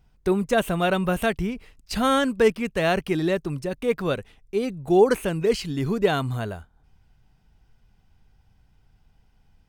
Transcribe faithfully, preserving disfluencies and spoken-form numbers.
तुमच्या समारंभासाठी छानपैकी तयार केलेल्या तुमच्या केकवर एक गोड संदेश लिहू द्या आम्हाला.